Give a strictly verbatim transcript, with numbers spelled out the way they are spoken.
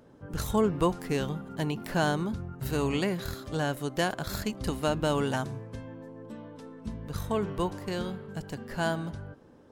בכל בוקר אני קם והולך לעבודה הכי טובה בעולם. בכל בוקר אתה קם